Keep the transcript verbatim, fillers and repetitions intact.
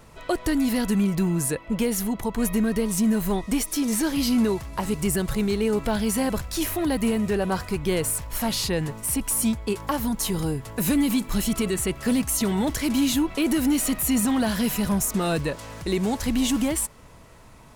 Automne-hiver deux mille douze, Guess vous propose des modèles innovants, des styles originaux, avec des imprimés léopard et zèbre qui font l'A D N de la marque Guess. Fashion, sexy et aventureux. Venez vite profiter de cette collection montres et bijoux et devenez cette saison la référence mode. Les montres et bijoux Guess